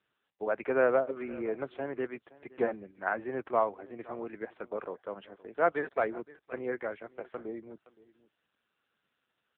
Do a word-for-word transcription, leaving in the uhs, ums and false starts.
وبعد كده بقى بي... الناس فاهم اللي هي بتتجنن، عايزين يطلعوا عايزين يفهموا ايه اللي بيحصل بره وبتاع مش عارف ايه، فبيطلع يموت، الثاني يرجع مش عارف يحصل له ايه يموت.